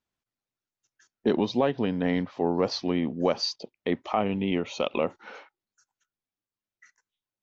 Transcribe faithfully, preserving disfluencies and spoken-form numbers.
It was likely named for Wesley West, a pioneer settler.